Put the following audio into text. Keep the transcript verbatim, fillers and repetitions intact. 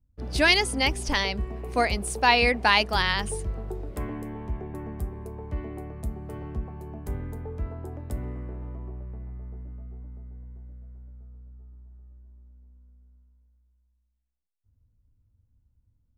Join us next time for Inspired by Glass.